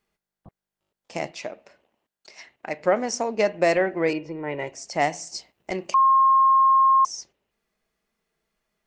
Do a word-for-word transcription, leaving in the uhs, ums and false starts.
Ketchup. I promise I'll get better grades in my next test. And